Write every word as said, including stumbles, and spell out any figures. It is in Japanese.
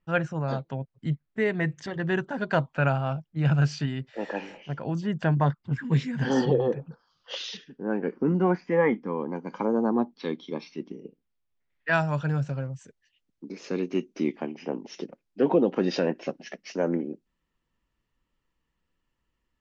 上がりそうだはい。なと行って、めっちゃレベル高かったら嫌だし、分かります。なんかおじいちゃんばっかでも嫌だし、みたいな。なんか運動してないと、なんか体なまっちゃう気がしてて、いや、わかりますわかります。で、それでっていう感じなんですけど。どこのポジションやってたんですか、ちなみに。